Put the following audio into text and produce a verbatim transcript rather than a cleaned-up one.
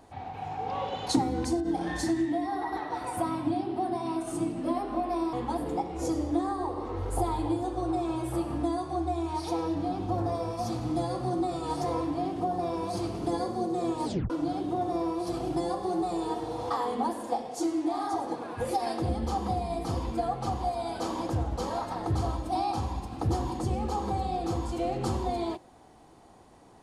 Trying to let you know 사인을 보내 시그널 보내 I must let you know 사인을 보내 시그널 보내 사인을 보내 시그널 보내 사인을 보내 시그널 보내 사인을 보내 시그널 보내 I must let you know 사인을 보내 시그널 보내 이게 전혀 안 통해 눈빛을 보내 눈치를 보내